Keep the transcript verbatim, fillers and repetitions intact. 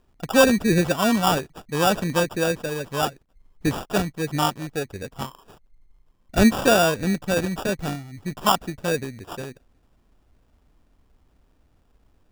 According to his own notes, the Russian virtuoso was right. His strength was not equal at all. And so, imitating Chopin, he topsy-turvied the suit.